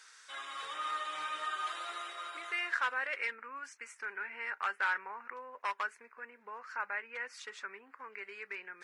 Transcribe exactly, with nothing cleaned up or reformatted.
خبر امروز بیست و نه آذر ماه رو آغاز می‌کنیم با خبری از ششمین کنگره بین‌المللی